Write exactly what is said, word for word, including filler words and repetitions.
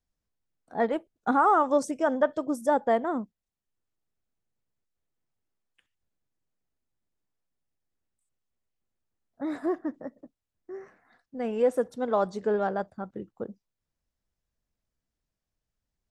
अरे हाँ, वो उसी के अंदर तो घुस जाता है ना। नहीं, ये सच में लॉजिकल वाला था बिल्कुल।